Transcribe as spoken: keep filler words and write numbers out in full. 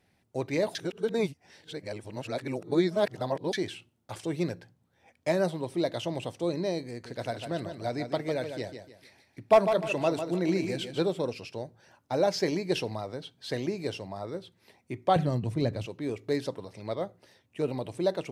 Ότι έχω σε Καλιφωνό φυλάκι λογοειδάκι, θα μαρτωδοξείς. Αυτό γίνεται. Ένας τερματοφύλακας όμως αυτό είναι ξεκαθαρισμένο. Δηλαδή υπάρχει ιεραρχία. Υπάρχουν κάποιες ομάδες που είναι λίγες, δεν το θεωρώ σωστό, αλλά σε λίγες ομάδες, σε λίγες ομάδες υπάρχει ο τερματοφύλακας ο οποίος παίζει στα πρωταθλήματα και ο τερματοφύλακας